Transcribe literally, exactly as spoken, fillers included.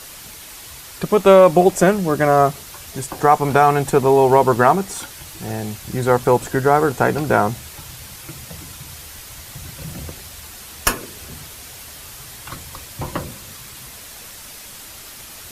To put the bolts in, we're going to just drop them down into the little rubber grommets and use our Phillips screwdriver to tighten them down.